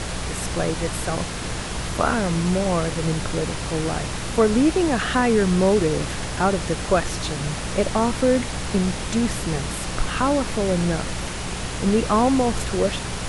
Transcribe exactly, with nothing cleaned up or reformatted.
displayed itself far more than in political life. For leaving a higher motive out of the question, it offered inducements powerful enough in the almost worshipful